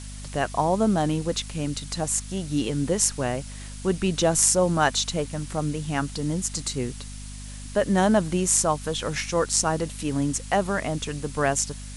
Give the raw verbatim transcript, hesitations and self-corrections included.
that all the money which came to Tuskegee in this way would be just so much taken from the Hampton Institute. But none of these selfish or short-sighted feelings ever entered the breast of